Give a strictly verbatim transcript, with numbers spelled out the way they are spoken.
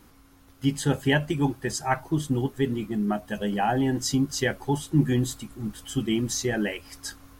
Die zur Fertigung des Akkus notwendigen Materialien sind sehr kostengünstig und zudem sehr leicht.